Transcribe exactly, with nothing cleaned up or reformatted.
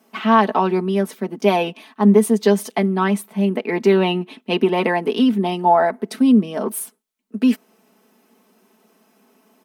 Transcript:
had all your meals for the day, and this is just a nice thing that you're doing maybe later in the evening or between meals. Before